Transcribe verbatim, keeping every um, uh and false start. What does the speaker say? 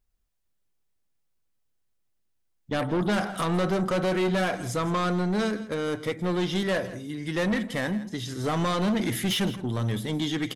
Ya burada anladığım kadarıyla zamanını e, teknolojiyle ilgilenirken işte zamanını efficient kullanıyorsun. İngilizce bir